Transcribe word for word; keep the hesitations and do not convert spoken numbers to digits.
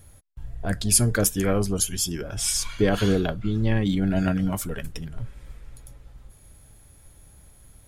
Aquí son castigados los suicidas, Pierre de la Viña y un anónimo florentino.